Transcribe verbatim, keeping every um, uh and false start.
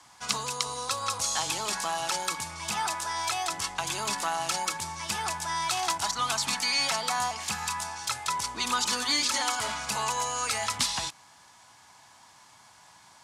Aí eu paro, aí eu paro. As long as we dey alive, we must do this, yeah. Oh yeah.